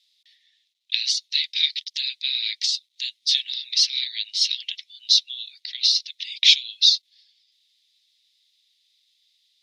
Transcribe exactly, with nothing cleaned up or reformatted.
As they packed their bags, the tsunami siren sounded once more across the bleak shores.